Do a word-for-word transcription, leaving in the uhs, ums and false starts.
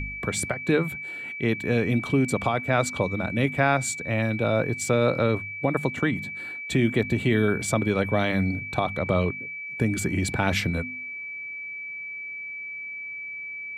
perspective. It uh, includes a podcast called The Matinee Cast, and uh, it's a, a wonderful treat to get to hear somebody like Ryan talk about things that he's passionate